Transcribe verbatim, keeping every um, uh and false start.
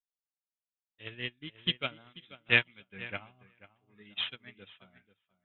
Elle est l'équivalent du terme de gare pour les chemins de fer.